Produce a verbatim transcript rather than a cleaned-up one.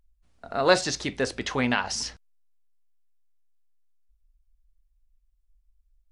Uh, let's just keep this between us.